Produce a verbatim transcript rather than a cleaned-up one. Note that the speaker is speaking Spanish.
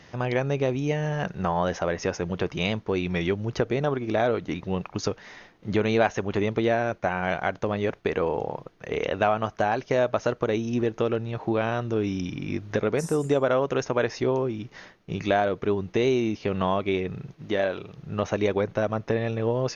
La más grande que había, no, desapareció hace mucho tiempo y me dio mucha pena porque claro, yo incluso yo no iba hace mucho tiempo ya, estaba harto mayor, pero eh, daba nostalgia pasar por ahí, ver todos los niños jugando y de repente de un día para otro desapareció y, y claro, pregunté y dije no, que ya no salía a cuenta de mantener el negocio.